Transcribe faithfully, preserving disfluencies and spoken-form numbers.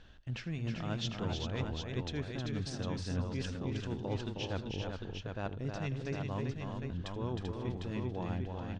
Entering an arched doorway, the two found themselves in a beautiful little altar chapel, about eighteen feet long and twelve to fifteen wide,